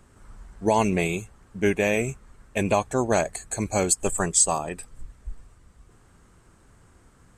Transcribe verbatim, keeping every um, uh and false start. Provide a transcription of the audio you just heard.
Ronmy, Boudet, and Doctor Rec composed the French side.